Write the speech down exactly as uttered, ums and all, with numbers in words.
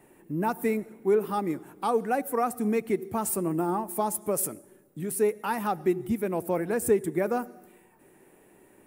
Nothing will harm you. I would like for us to make it personal now, first person. You say, I have been given authority. Let's say it together.